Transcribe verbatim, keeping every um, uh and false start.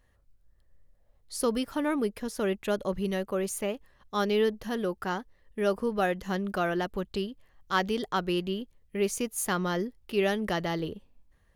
ছবিখনৰ মুখ্য চৰিত্ৰত অভিনয় কৰিছে অনিৰুদ্ধ লোকা, ৰঘুবৰ্ধন গৰলাপতি, আদিল আবেদী, ঋষিত সামাল, কিৰণ গাদালে।